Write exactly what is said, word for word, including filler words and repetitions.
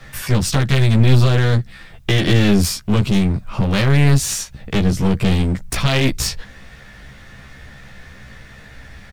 If you'll start getting a newsletter, it is looking hilarious. It is looking tight.